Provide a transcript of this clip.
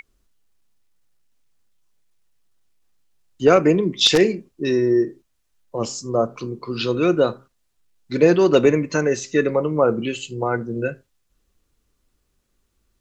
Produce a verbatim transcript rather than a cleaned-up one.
Ya benim şey e, aslında aklımı kurcalıyor da Güneydoğu'da benim bir tane eski elemanım var biliyorsun Mardin'de.